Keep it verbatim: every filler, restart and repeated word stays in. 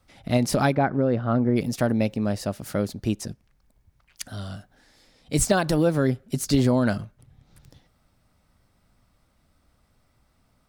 And so I got really hungry and started making myself a frozen pizza. Uh, it's not delivery, it's DiGiorno.